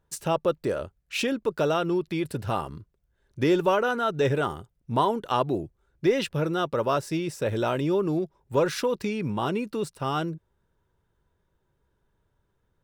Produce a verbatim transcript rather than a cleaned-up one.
સ્થાપત્ય, શિલ્પકલાનું તીર્થધામ. દેલવાડાના દહેરાં, માઉન્ટ આબુ, દેશભરના પ્રવાસી, સહેલાણીઓનું, વર્ષોથી, માનીતું સ્થાન.